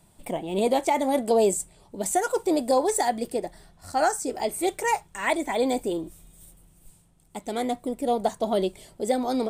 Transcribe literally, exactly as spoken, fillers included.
فكره، يعني هي دلوقتي قاعده من غير جواز وبس انا كنت متجوزه قبل كده، خلاص يبقى الفكره عادت علينا تاني. اتمنى اكون كده وضحتها لك. وزي ما قلنا